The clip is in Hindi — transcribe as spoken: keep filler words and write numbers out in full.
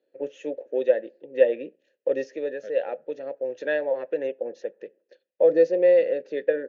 कुछ चूक हो जा रही जाएगी और जिसकी वजह से आपको जहाँ पहुंचना है वहां पे नहीं पहुंच सकते। और जैसे मैं थिएटर